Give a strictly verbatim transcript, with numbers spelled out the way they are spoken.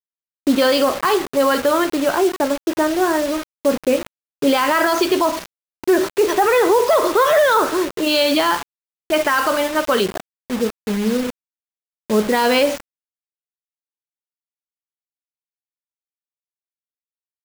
Y yo digo, ay, me vuelto un momento y yo, ay, está masticando algo, ¿por qué? Y le agarro así tipo, ¿pero qué? ¡Abre el jugo! ¡Ábrelo! Y ella se estaba comiendo una colita. Y yo, mmm, otra vez.